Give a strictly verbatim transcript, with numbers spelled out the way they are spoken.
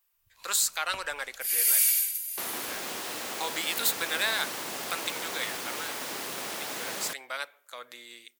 terus sekarang udah nggak dikerjain lagi. Hobi itu sebenarnya penting juga ya, karena juga sering banget kalau di